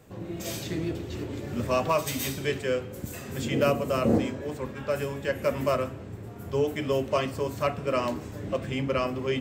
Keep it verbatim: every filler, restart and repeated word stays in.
लिफाफा सी जिस विच नशीला पदार्थ सी वो सुट दिता। जो चैक करन पर दो किलो पाँच सौ सठ ग्राम अफीम बरामद हुई।